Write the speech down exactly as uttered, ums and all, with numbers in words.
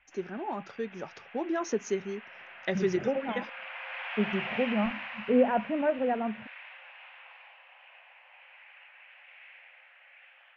C'était vraiment un truc, genre trop bien cette série. Elle Mais faisait trop trop bien. rire. C'était trop bien. Et après, moi, je regarde un